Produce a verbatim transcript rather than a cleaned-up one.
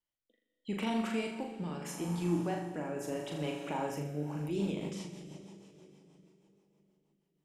You can create bookmarks in your web browser to make browsing more convenient.